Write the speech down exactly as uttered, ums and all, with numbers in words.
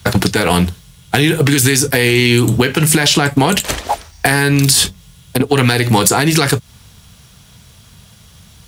I can put that on. I need, because there's a weapon flashlight mod and an automatic mod. So I need like a